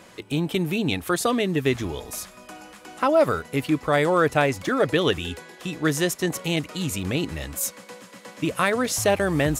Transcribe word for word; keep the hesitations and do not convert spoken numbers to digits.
inconvenient for some individuals. However, if you prioritize durability, heat resistance, and easy maintenance, the Iris Setter men's